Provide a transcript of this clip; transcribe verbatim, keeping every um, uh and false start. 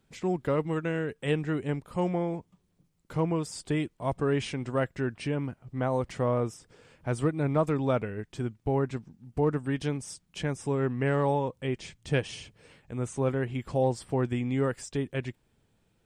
Regional Governor Andrew M. Cuomo, Cuomo's State Operation Director Jim Malatraz has written another letter to the Board of, Board of Regents Chancellor Merrill H. Tisch. In this letter, he calls for the New York State Education